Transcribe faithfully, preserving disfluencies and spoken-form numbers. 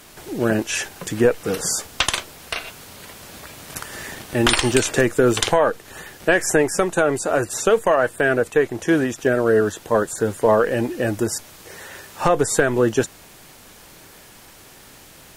wrench to get this. And you can just take those apart. Next thing, sometimes, uh, so far I've found I've taken two of these generators apart so far, and, and this hub assembly just